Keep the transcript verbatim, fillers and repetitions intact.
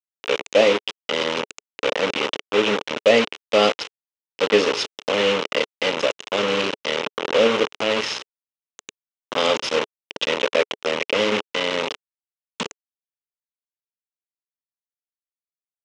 the bank and the ambient occlusion from the bank, but because it's plain, it ends up funny and all over the place. Um, so change it back to plain again, and